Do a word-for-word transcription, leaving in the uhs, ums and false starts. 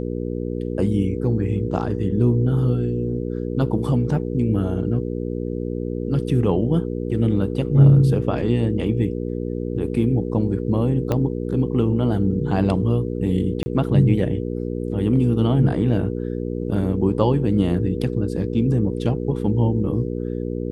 Tại vì công việc hiện tại thì lương nó hơi, nó cũng không thấp nhưng mà nó nó chưa đủ á, cho nên là chắc là sẽ phải nhảy việc để kiếm một công việc mới có mức cái mức lương nó làm mình hài lòng hơn. Thì trước mắt là như vậy. Rồi giống như tôi nói hồi nãy là ờ, buổi tối về nhà thì chắc là sẽ kiếm thêm một job work from home nữa.